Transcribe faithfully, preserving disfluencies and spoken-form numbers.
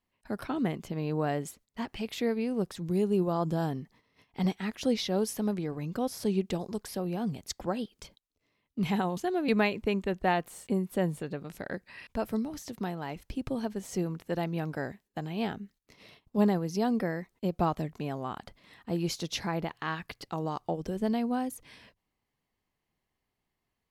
Her comment to me was, "That picture of you looks really well done. And it actually shows some of your wrinkles so you don't look so young. It's great." Now, some of you might think that that's insensitive of her, but for most of my life, people have assumed that I'm younger than I am. When I was younger, it bothered me a lot. I used to try to act a lot older than I was